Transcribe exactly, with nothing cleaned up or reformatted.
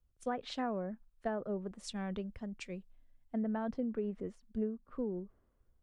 A slight shower fell over the surrounding country, and the mountain breezes blew cool